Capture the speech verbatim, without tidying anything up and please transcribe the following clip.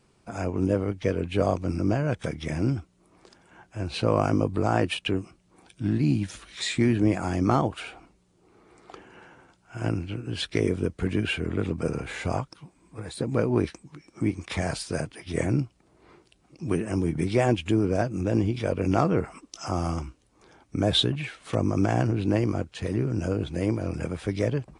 I will never get a job in America again, and so I'm obliged to leave. Excuse me, I'm out. And this gave the producer a little bit of a shock. But I said, well, we, we can cast that again. We, and we began to do that, and then he got another uh, message from a man whose name I'll tell you, and his name, I'll never forget it.